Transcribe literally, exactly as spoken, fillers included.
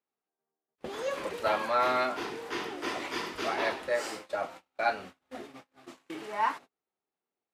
Pertama, Pak R T ucapkan ya.